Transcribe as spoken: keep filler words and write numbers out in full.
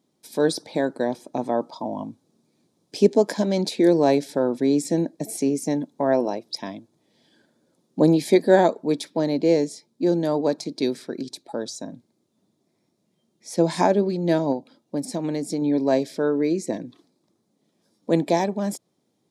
First paragraph of our poem. People come into your life for a reason, a season, or a lifetime. When you figure out which one it is, you'll know what to do for each person. So how do we know when someone is in your life for a reason? When God wants